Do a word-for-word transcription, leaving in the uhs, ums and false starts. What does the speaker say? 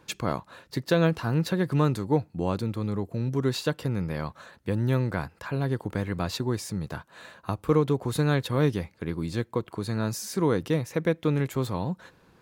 싶어요. 직장을 당차게 그만두고 모아둔 돈으로 공부를 시작했는데요. 몇 년간 탈락의 고배를 마시고 있습니다. 앞으로도 고생할 저에게 그리고 이제껏 고생한 스스로에게 세뱃돈을 줘서